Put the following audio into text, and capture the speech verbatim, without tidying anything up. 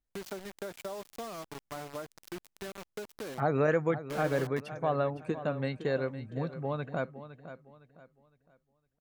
Se a gente achar o Sandro, mas vai ser no C C. Agora eu vou, agora eu vou te falar um que também que era muito bom naquela época.